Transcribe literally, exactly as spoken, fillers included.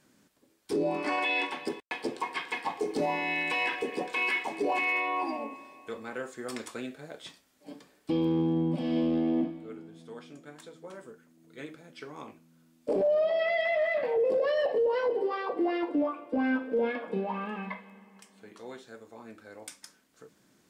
Don't matter if you're on the clean patch. Go to the distortion patches, whatever. Any patch you're on. So you always have a volume pedal. For